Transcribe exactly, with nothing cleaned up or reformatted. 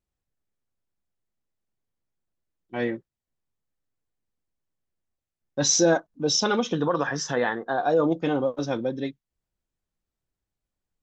ايوه. بس بس انا مشكلتي برضه حاسسها يعني، آه، ايوه ممكن انا بزهق بدري.